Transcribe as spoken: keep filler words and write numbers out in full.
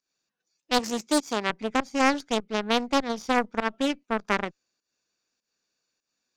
Existeixen aplicacions que implementen el seu propi portaretorn.